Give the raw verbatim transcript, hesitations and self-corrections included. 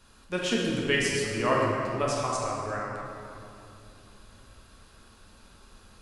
That shifted the basis of the argument to less hostile ground.